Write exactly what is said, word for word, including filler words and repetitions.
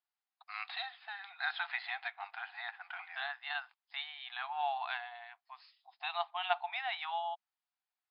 Sí, sí, es suficiente con tres días en realidad. Tres días, sí, y luego, eh, pues, ustedes nos ponen la comida y yo